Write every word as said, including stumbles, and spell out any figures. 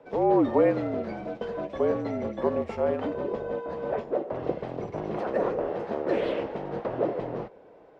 Muy buen, buen Ronnie Shine.